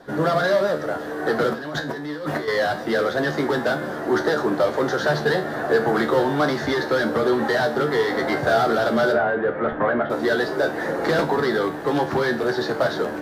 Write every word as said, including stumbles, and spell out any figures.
De una manera o de otra. Eh, pero tenemos entendido que hacia los años cincuenta usted junto a Alfonso Sastre eh, publicó un manifiesto en pro de un teatro que, que quizá hablara más de, la, de los problemas sociales. Tal. ¿Qué ha ocurrido? ¿Cómo fue entonces ese paso?